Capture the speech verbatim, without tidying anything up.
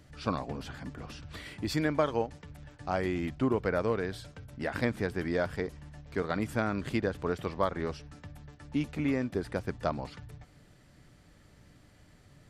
son algunos ejemplos. Y sin embargo, hay tour operadores y agencias de viaje que organizan giras por estos barrios y clientes que aceptamos